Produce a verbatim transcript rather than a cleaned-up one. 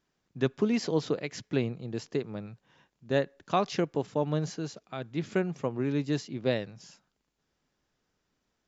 The police also explained in the statement that cultural performances are different from religious events.